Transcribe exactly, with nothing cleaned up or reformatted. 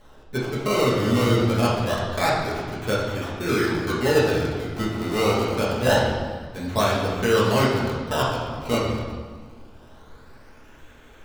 It's supposed to be more than enough of our practice to test his theory for gold-based to prove the world is set wrong and find a fair margin of profit.